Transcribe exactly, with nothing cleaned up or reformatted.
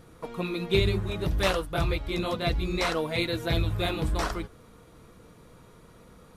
Come and get it, we the feros, bout making all that dinero. Haters, I nos vemos, don't forget.